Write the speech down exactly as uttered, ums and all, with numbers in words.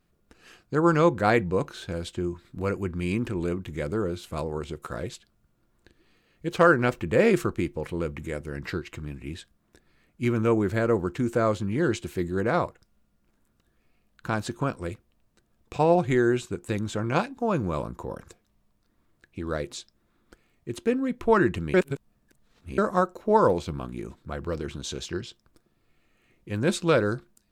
There were no guidebooks as to what it would mean to live together as followers of Christ. It's hard enough today for people to live together in church communities, even though we've had over two thousand years to figure it out. Consequently, Paul hears that things are not going well in Corinth. He writes, "It's been reported to me that there are quarrels among you, my brothers and sisters. In this letter,